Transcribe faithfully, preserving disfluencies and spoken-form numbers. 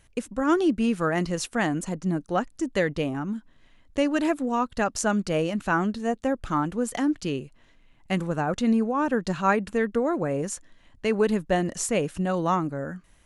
If Brownie Beaver and his friends had neglected their dam, they would have walked up some day and found that their pond was empty, and without any water to hide their doorways, they would have been safe no longer.